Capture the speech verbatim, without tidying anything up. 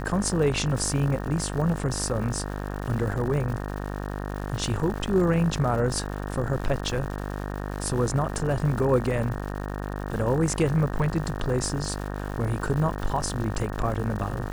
consolation of seeing at least one of her sons under her wing, and she hoped to arrange matters for her Petya so as not to let him go again, but always get him appointed to places where he could not possibly take part in a battle.